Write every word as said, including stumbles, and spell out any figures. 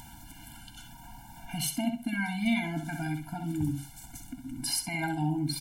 I stayed there a year, but I couldn't stay alone.